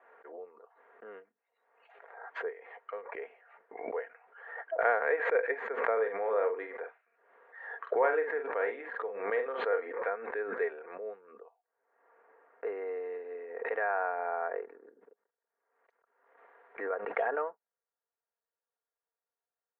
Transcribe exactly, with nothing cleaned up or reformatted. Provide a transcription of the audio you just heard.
Segundo. Mm. Sí, ok. Bueno. Ah, esa, esa está de moda ahorita. ¿Cuál es el país con menos habitantes del mundo? Eh, era el, el Vaticano.